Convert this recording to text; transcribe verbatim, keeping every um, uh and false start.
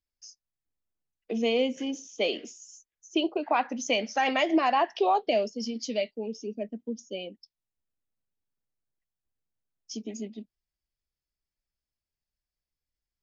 vezes seis. cinco mil e quatrocentos. Sai mais barato que o hotel, se a gente tiver com cinquenta por cento. Dividido.